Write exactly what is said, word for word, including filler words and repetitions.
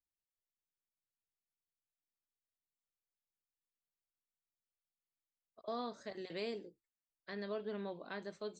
اه خلي بالك، انا برضو لما ببقى قاعده فاضيه